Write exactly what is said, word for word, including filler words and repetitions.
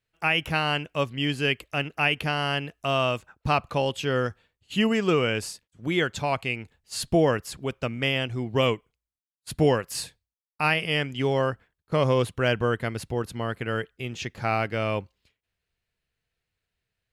icon of music, an icon of pop culture, Huey Lewis. We are talking sports with the man who wrote sports. I am your co-host, Brad Burke. I'm a sports marketer in Chicago.